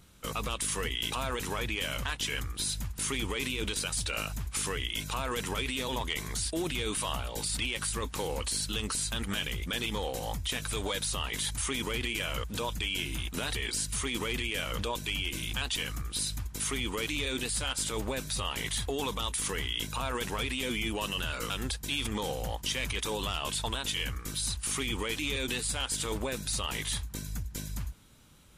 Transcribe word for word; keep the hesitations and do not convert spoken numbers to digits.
About Free Pirate Radio. Achims. Free Radio Disaster. Free Pirate Radio Loggings. Audio files. D X reports. Links and many, many more. Check the website free radio dot d e. That is free radio dot d e. Achims. Free Radio Disaster website. All about Free Pirate Radio you wanna know. And even more. Check it all out on Achims. Free Radio Disaster website.